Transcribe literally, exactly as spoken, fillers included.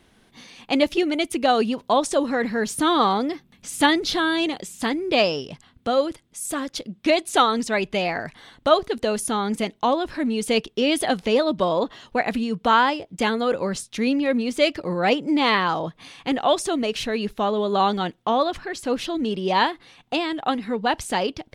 And a few minutes ago, you also heard her song, Sunshine Sunday. Both such good songs right there. Both of those songs and all of her music is available wherever you buy, download, or stream your music right now. And also make sure you follow along on all of her social media and on her website,